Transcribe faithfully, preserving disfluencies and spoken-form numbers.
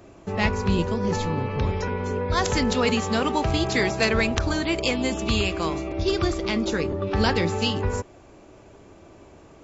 Back's Vehicle History Report. Plus, enjoy these notable features that are included in this vehicle: keyless entry, leather seats,